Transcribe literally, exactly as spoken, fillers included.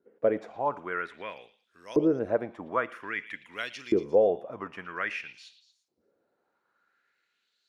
but it's hardware as well, rather than having to wait for it to gradually evolve over generations.